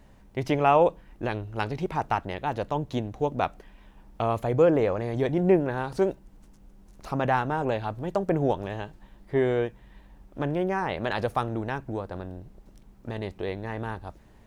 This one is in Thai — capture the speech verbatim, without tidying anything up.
จริงๆแล้วหลังหลังจากที่ผ่าตัดเนี่ยก็อาจจะต้องกินพวกแบบไฟเบอร์เหลวเนี่ยเยอะนิดนึงนะฮะซึ่งธรรมดามากเลยครับไม่ต้องเป็นห่วงเลยฮะคือมันง่ายๆมันอาจจะฟังดูน่ากลัวแต่มัน manage ตัวเองง่ายมากครับ